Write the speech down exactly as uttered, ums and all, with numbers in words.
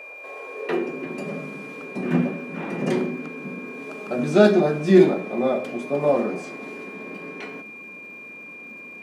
Обязательно отдельно она устанавливается.